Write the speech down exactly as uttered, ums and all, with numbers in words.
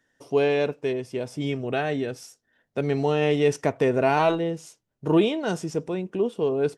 fuertes y así, murallas, también muelles, catedrales, ruinas, si se puede incluso. Es